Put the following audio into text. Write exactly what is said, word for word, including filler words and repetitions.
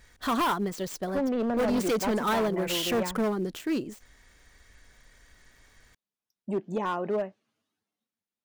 Haha, Mister Spilett. What do you say to an island where shirts grow on the trees? หยุดยาวด้วย